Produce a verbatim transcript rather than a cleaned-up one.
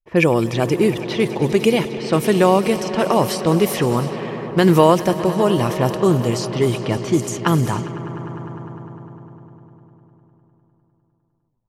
Föråldrade uttryck och begrepp som förlaget tar avstånd ifrån men valt att behålla för att understryka tidsandan.